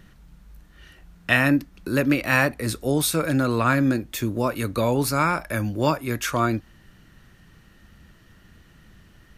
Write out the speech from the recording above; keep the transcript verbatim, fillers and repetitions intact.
And let me add, is also in alignment to what your goals are and what you're trying